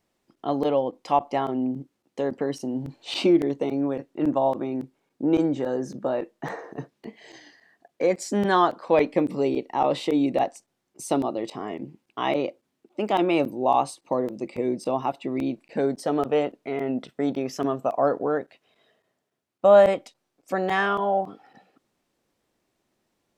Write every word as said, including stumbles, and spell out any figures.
a little top-down third-person shooter thing with involving ninjas, but it's not quite complete. I'll show you that some other time. I think I may have lost part of the code, so I'll have to recode some of it and redo some of the artwork. But for now,